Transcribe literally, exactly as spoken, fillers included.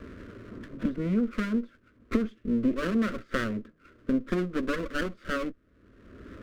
His new friend pushed the armor aside and pulled the bow outside.